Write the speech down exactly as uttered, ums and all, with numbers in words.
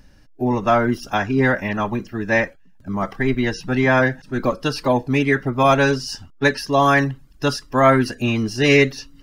All of those are here, and I went through that in my previous video. We've got Disc Golf Media Providers, Flexline, Disc Bros N Z,